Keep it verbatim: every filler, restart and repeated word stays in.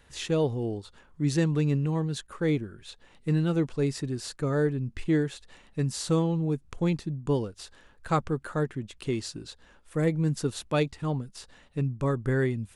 shell holes resembling enormous craters. In another place it is scarred and pierced and sewn with pointed bullets, copper cartridge cases, fragments of spiked helmets, and barbarian